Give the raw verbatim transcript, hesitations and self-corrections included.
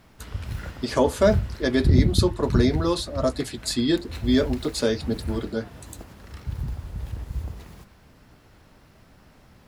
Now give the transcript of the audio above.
Ich hoffe, er wird ebenso problemlos ratifiziert, wie er unterzeichnet wurde.